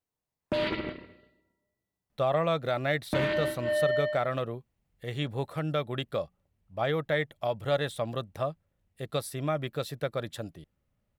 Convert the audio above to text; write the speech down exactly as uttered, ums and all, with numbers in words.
ତରଳ ଗ୍ରାନାଇଟ୍ ସହିତ ସଂସର୍ଗ କାରଣରୁ ଏହି ଭୂଖଣ୍ଡଗୁଡ଼ିକ ବାୟୋଟାଇଟ୍ ଅଭ୍ରରେ ସମୃଦ୍ଧ ଏକ ସୀମା ବିକଶିତ କରିଛନ୍ତି ।